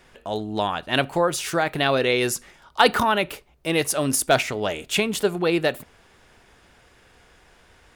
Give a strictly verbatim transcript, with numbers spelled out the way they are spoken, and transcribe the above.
a lot. And of course, Shrek nowadays, iconic in its own special way. Changed the way that